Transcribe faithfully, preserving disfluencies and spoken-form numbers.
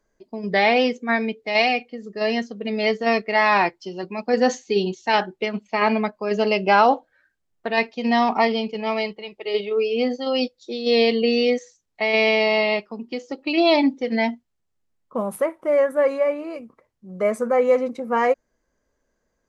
com dez marmitex ganha sobremesa grátis, alguma coisa assim, sabe? Pensar numa coisa legal para que não a gente não entre em prejuízo e que eles é, conquistem o cliente, né? Com certeza. E aí, dessa daí a gente vai